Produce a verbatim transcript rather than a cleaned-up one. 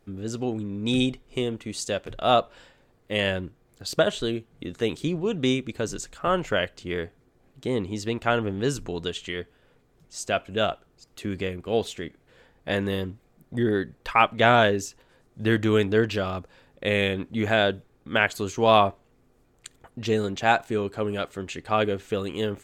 invisible. We need him to step it up, and especially you'd think he would be because it's a contract year. Again, he's been kind of invisible this year. Stepped it up. Two-game goal streak. And then your top guys, they're doing their job. And you had Max Lajoie, Jalen Chatfield coming up from Chicago, filling in